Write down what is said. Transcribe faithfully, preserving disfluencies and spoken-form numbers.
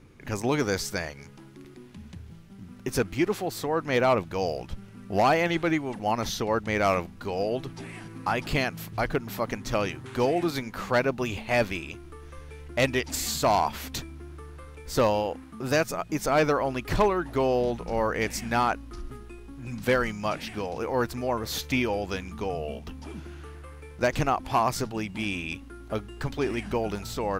Because look at this thing. It's a beautiful sword made out of gold. Why anybody would want a sword made out of gold, I can't, I couldn't fucking tell you. Gold is incredibly heavy, and it's soft. So, that's, it's either only colored gold, or it's not very much gold, or it's more of a steel than gold. That cannot possibly be a completely golden sword